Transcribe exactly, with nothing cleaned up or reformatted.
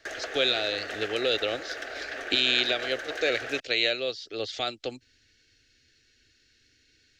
escuela de, de vuelo de drones y la mayor parte de la gente traía los, los Phantom